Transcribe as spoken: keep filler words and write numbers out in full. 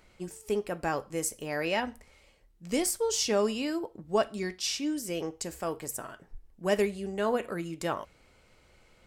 you think about this area, this will show you what you're choosing to focus on, whether you know it or you don't.